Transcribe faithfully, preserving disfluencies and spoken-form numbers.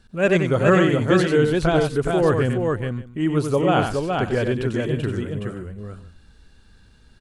letting the hurrying visitors pass before him. He was the last to get into the interviewing room.